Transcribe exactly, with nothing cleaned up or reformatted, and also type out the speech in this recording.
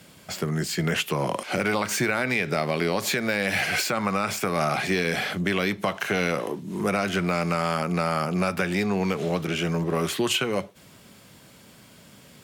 Nastavnici nešto relaksiranije davali ocjene. Sama nastava je bila ipak rađena na, na, na daljinu u određenom broju slučajeva.